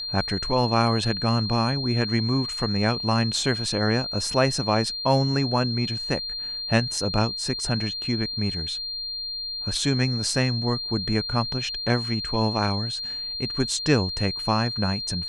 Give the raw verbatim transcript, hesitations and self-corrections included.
After twelve hours had gone by, we had removed from the outlined surface area a slice of ice only one meter thick, hence about six hundred cubic meters. Assuming the same work would be accomplished every twelve hours, it would still take five nights and